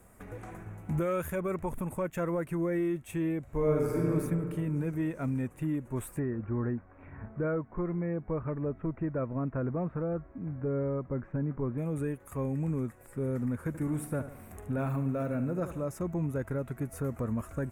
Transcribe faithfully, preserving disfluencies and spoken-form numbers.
د خیبر پښتونخوا چارواکي وایي چې په ځینو سیمو کې نوې امنیتي پوستې جوړوي. د کورمې په خړلڅو کې د افغان طالبان سره د پاکستاني پوځیانو ضعیف قومونو تر نښتې وروسته لا هم لاره نه ده خلاصه او په مذاکراتو کې څه پرمختګ